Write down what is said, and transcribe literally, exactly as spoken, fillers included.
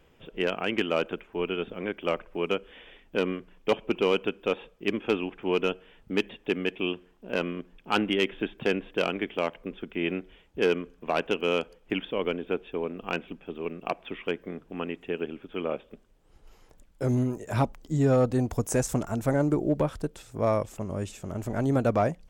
eher eingeleitet wurde, das angeklagt wurde, ähm, doch bedeutet, dass eben versucht wurde, mit dem Mittel ähm, an die Existenz der Angeklagten zu gehen, ähm, weitere Hilfsorganisationen, Einzelpersonen abzuschrecken, humanitäre Hilfe zu leisten. Ähm, habt ihr den Prozess von Anfang an beobachtet? War von euch von Anfang an jemand dabei?